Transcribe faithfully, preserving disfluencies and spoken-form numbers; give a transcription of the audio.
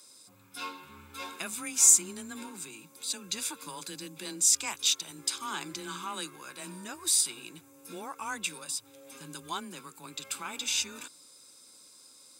Every scene in the movie, so difficult it had been sketched and timed in Hollywood, and no scene more arduous than the one they were going to try to shoot